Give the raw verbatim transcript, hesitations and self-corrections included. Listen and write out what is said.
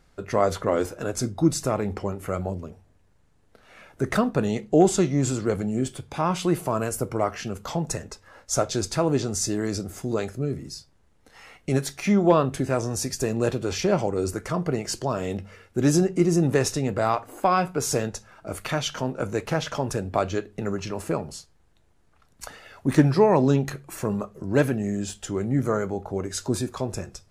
that drives growth, and it's a good starting point for our modelling. The company also uses revenues to partially finance the production of content, such as television series and full-length movies. In its Q one two thousand sixteen letter to shareholders, the company explained that it is investing about five percent of, cash con of the cash content budget in original films. We can draw a link from revenues to a new variable called exclusive content.